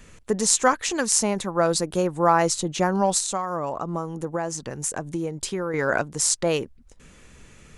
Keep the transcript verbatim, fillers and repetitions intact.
The destruction of Santa Rosa gave rise to general sorrow among the residents of the interior of the state.